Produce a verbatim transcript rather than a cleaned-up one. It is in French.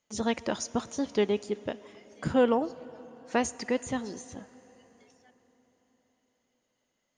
Directeur sportif de l'équipe Crelan Vastgoedservice.